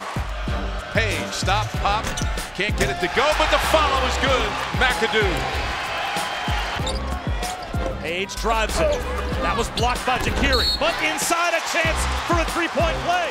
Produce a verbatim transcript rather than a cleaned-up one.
Page, stop, pop, can't get it to go, but the follow is good. McAdoo. Page drives it. That was blocked by Jekiri, but inside a chance for a three-point play.